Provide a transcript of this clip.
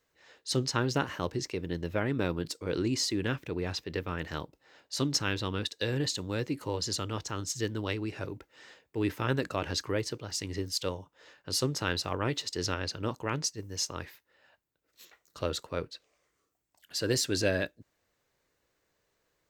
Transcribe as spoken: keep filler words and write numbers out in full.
Sometimes that help is given in the very moment or at least soon after we ask for divine help. Sometimes our most earnest and worthy causes are not answered in the way we hope, but we find that God has greater blessings in store, and sometimes our righteous desires are not granted in this life. Close quote. So this was a